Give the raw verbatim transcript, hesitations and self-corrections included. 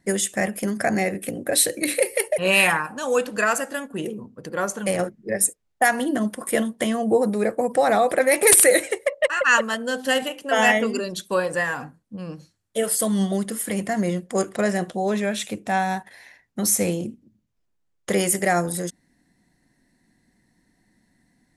Eu espero que nunca neve, que nunca chegue. É, não, oito graus é tranquilo. Oito graus é É, tranquilo. para mim não, porque eu não tenho gordura corporal para me aquecer. Ah, mas não- tu vai ver que não é tão Mas grande coisa. É. Hum. eu sou muito frenta mesmo. Por, por exemplo, hoje eu acho que tá, não sei, treze graus. Eu